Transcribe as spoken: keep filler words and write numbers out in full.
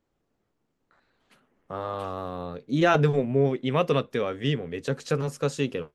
ああ、いや、でももう今となっては Wii もめちゃくちゃ懐かしいけど